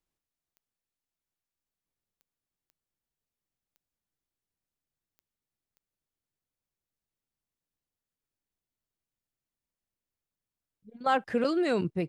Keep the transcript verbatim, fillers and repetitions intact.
Bunlar kırılmıyor mu peki?